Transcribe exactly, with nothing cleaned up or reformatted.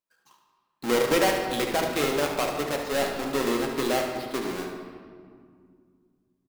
Norberak lekarkeena partekatzea ondo legokeela uste dugu.